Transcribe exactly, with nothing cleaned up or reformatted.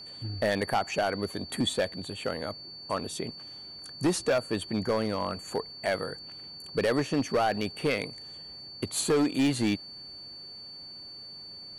Mm-hmm. And the cop shot him within two seconds of showing up on the scene. This stuff has been going on forever. But ever since Rodney King, it's so easy